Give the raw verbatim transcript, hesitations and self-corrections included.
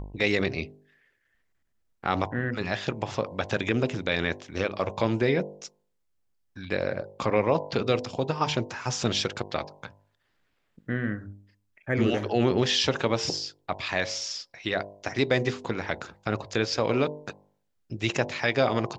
جايه من ايه. أما من امم الاخر بف... بترجم لك البيانات اللي هي الارقام ديت لقرارات تقدر تاخدها عشان تحسن الشركه بتاعتك. امم حلو ده. وم- وم- ومش الشركه بس، ابحاث، هي تحليل بيانات دي في كل حاجه. فانا كنت لسه اقول لك، دي كانت حاجه انا كنت